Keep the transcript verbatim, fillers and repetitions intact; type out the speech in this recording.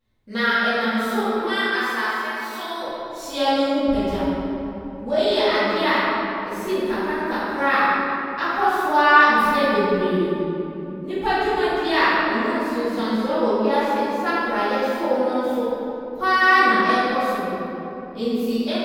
na ɛnam so ma asase so hyeɛ no mu pagya. Wei yɛ adeɛ a ɛsi nkakra nkakra a akɔ so ara mfeɛ bebree. Nnipa dwumadie a ɛnya nsonsansoɔ wɔ wiase nsakoraeɛ so no nso kwaa na ɛrekɔ so. Enti